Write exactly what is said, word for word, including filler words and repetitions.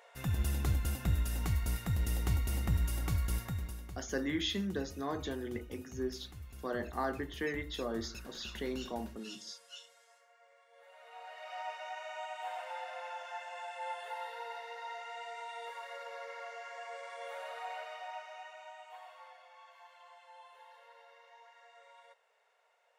A solution does not generally exist for an arbitrary choice of strain components.